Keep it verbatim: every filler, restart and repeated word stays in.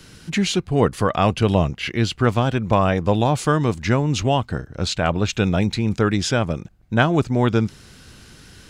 Major support for Out to Lunch is provided by the law firm of Jones Walker, established in nineteen thirty-seven, now with more than